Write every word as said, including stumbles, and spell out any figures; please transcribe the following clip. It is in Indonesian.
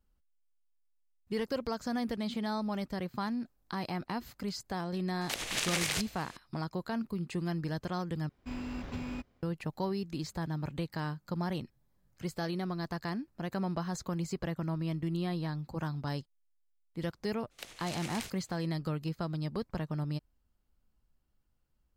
Direktur Pelaksana International Monetary Fund I M F Kristalina Georgieva melakukan kunjungan bilateral dengan Jokowi di Istana Merdeka kemarin. Kristalina mengatakan mereka membahas kondisi perekonomian dunia yang kurang baik. Direktur I M F Kristalina Georgieva menyebut perekonomian